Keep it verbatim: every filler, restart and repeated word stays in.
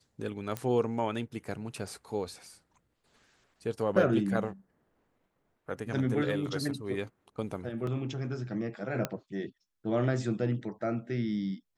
De alguna forma van a implicar muchas cosas, ¿cierto? Va a Claro, implicar y también prácticamente por el, eso el mucha resto de su gente, vida. Contame. también por eso mucha gente se cambia de carrera, porque tomar una decisión tan importante y,